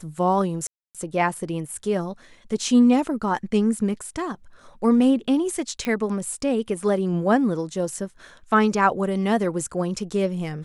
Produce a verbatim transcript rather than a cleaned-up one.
volumes of sagacity and skill that she never got things mixed up or made any such terrible mistake as letting one little Joseph find out what another was going to give him.